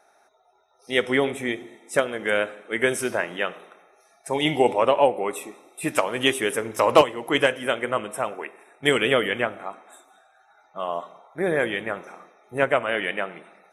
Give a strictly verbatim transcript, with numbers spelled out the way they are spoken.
你也不用去像那个维根斯坦一样，从英国跑到澳国去，去找那些学生，找到以后跪在地上跟他们忏悔，没有人要原谅他，啊，没有人要原谅他，人家干嘛要原谅你？